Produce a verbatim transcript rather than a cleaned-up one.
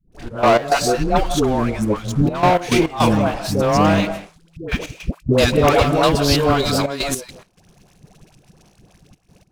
Alright, that's no scoring as much. No shit, alright? Yeah, no scoring is amazing.